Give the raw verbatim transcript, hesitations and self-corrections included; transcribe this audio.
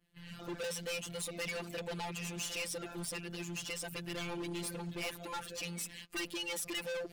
O presidente do Superior Tribunal de Justiça do Conselho de Justiça Federal, ministro Humberto Martins, foi quem escreveu